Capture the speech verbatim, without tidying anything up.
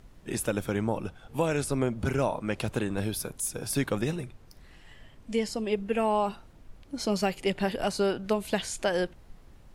istället för i moll. Vad är det som är bra med Katarinahusets psykavdelning? Det som är bra, som sagt, är pers- alltså de flesta i